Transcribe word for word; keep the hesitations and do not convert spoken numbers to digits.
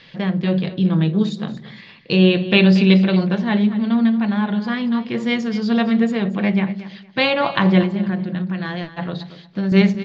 de Antioquia y no me gustan. Eh, pero si le preguntas a alguien, no, una empanada de arroz, ay, no, ¿qué es eso? Eso solamente se ve por allá. Pero allá les encanta una empanada de arroz. Entonces,